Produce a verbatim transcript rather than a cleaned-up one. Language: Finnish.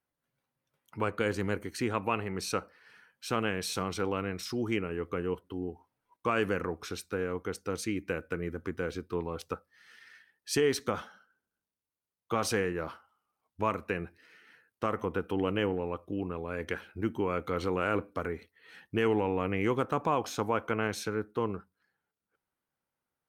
Vaikka esimerkiksi ihan vanhimmissa saneissa on sellainen suhina, joka johtuu kaiverruksesta ja oikeastaan siitä, että niitä pitäisi tuollaista seiskakaseja varten tarkoitetulla neulalla kuunnella, eikä nykyaikaisella älppärineulalla, niin joka tapauksessa, vaikka näissä nyt on